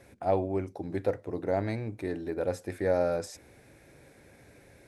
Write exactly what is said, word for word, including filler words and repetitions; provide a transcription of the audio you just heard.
اول كمبيوتر بروجرامينج اللي درست فيها